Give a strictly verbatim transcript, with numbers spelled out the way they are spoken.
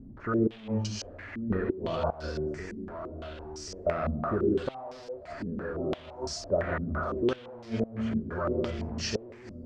three, it was, uh, it was, it was,